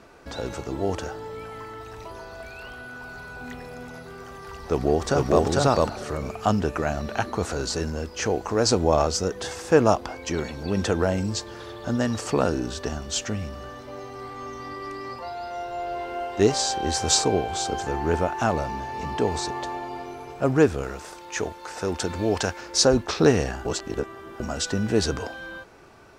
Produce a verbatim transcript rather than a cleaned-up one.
Over the water. The water the bubbles water up bub from underground aquifers in the chalk reservoirs that fill up during winter rains and then flows downstream. This is the source of the River Allen in Dorset, a river of chalk filtered water so clear it was almost invisible.